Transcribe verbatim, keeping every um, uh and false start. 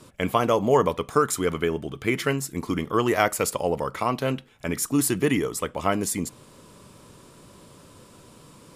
And find out more about the perks we have available to patrons, including early access to all of our content and exclusive videos like behind the scenes